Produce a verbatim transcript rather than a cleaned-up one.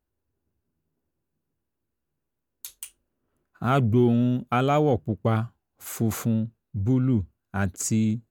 Agbohùn aláwọ̀ pupa, funfun, búlúù àti